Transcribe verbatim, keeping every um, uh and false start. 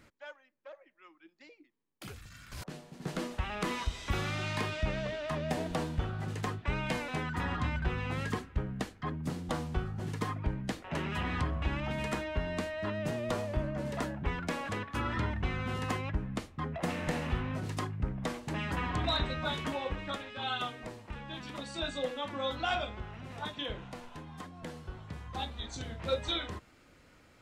Very, very rude indeed. I'd like to thank you all for coming down to Digital Sizzle number eleven. Thank you. Thank you to Platoon.